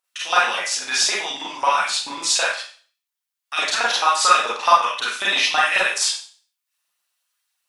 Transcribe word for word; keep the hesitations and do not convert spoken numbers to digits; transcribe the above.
Twilights and disable moonrise, moonset. I touch outside the pop-up to finish my edits.